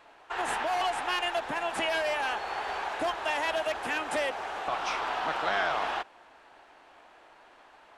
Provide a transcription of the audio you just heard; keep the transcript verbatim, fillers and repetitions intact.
The smallest man in the penalty area got the header that counted. McLeod.